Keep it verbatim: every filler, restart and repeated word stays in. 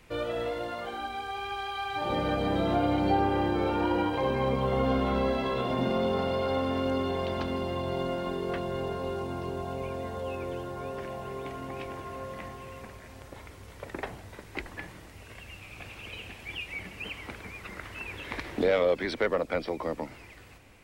Yeah, a piece of paper and a pencil, Corporal.